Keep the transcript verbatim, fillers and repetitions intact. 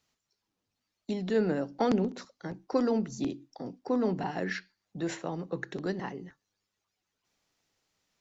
Il demeure en outre un colombier en colombage de forme octogonale.